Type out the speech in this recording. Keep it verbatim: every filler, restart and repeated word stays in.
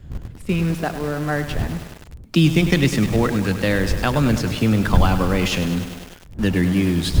themes that were emerging. Do you think that it's important that there's elements of human collaboration that are used